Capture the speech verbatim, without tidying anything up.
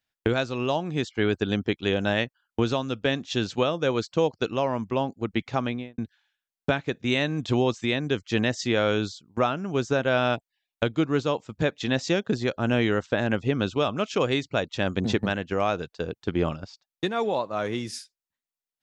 who has a long history with Olympique Lyonnais, was on the bench as well. There was talk that Laurent Blanc would be coming in back at the end, towards the end of Genesio's run. Was that a, a good result for Pep Genesio? Because I know you're a fan of him as well. I'm not sure he's played Championship manager either, to, to be honest. You know what, though? He's